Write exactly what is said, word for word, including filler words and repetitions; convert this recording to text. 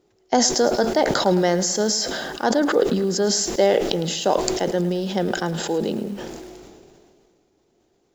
As the attack commences, other road users stare in shock at the mayhem unfolding.